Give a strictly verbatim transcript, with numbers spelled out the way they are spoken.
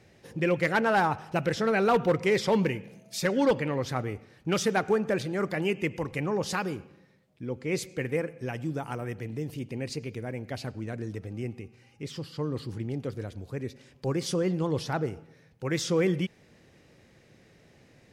de lo que gana la, la persona de al lado porque es hombre. Seguro que no lo sabe. No se da cuenta el señor Cañete porque no lo sabe. Lo que es perder la ayuda a la dependencia y tenerse que quedar en casa a cuidar del dependiente. Esos son los sufrimientos de las mujeres. Por eso él no lo sabe. Por eso él dice...